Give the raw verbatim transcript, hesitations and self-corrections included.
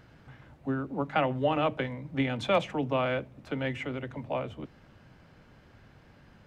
We're, we're kind of one-upping the ancestral diet to make sure that it complies with